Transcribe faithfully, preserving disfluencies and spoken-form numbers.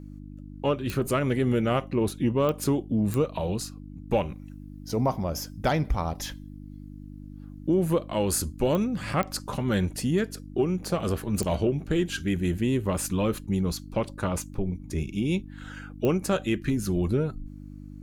Und ich würde sagen, dann gehen wir nahtlos über zu Uwe aus Bonn. So machen wir es. Dein Part. Uwe aus Bonn hat kommentiert unter, also auf unserer Homepage w w w punkt wasläuft Bindestrich podcast punkt de unter Episode